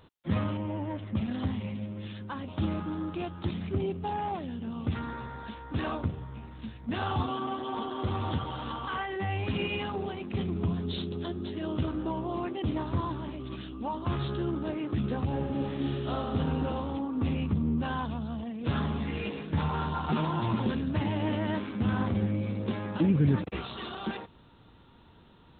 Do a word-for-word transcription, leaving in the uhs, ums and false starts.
Last night I didn't get to sleep at all. No, no. I lay awake and watched until the morning light washed away the darkness of the lonely night. Oh, and last night even if